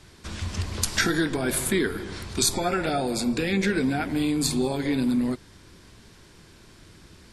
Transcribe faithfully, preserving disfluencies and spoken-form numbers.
triggered by fear. The spotted owl is endangered, and that means logging in the north